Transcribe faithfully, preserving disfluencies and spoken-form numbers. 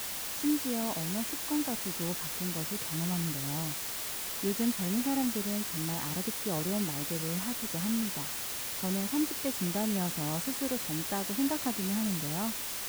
심지어 언어 습관까지도 바뀐 것을 경험하는데요. 요즘 젊은 사람들은 정말 알아듣기 어려운 말들을 하기도 합니다. 저는 삼십 대 중반이어서 스스로 젊다고 생각하기는 하는데요.